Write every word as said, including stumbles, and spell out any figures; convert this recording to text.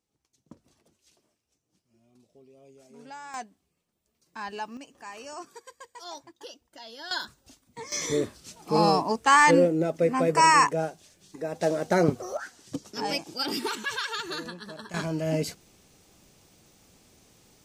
Uh, mukuli aya. Bulad. Alami kayo. Okay kayo. Oh, utan. Pero napay-pay ga gatang-atang. Napay. Tahan guys.